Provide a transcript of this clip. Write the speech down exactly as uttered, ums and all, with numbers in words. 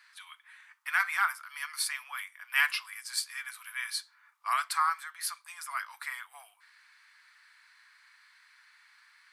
do it. And I'll be honest, I mean, I'm the same way. And naturally, it's just, it is what it is. A lot of times, there'll be some things that like, okay, oh,